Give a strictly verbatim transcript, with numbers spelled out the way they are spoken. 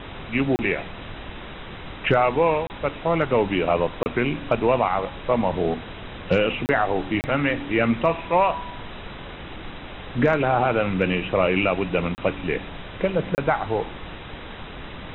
جبولية. شابو قد حال جو هذا الطفل قد وضع فمه اصبعه في فمه يمتص، قالها هذا من بني اسرائيل لا بد من قتله. قالت لا دعه